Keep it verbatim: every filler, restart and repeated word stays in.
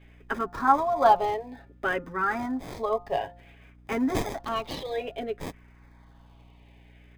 of Apollo eleven by Brian Floca. And this is actually an ex